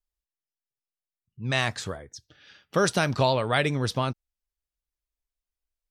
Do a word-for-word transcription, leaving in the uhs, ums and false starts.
Max writes, first time caller writing in response